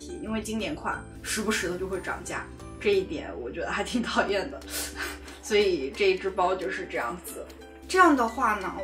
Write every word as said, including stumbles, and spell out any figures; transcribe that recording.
因为经典款时不时的就会涨价，这一点我觉得还挺讨厌的，所以这一只包就是这样子。这样的话呢，